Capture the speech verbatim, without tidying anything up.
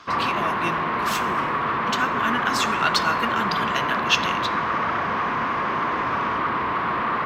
Georgien geflohen und haben einen Asylantrag in anderen Ländern gestellt.